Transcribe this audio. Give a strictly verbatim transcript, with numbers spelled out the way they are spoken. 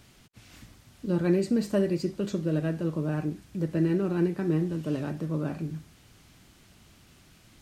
L'organisme està dirigit pel subdelegat del Govern, depenent orgànicament del delegat de Govern.